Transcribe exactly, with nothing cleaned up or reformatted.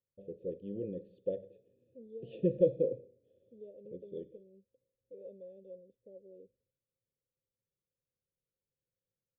It's like you wouldn't expect. Yeah. You know? Yeah, anything like, you can imagine is probably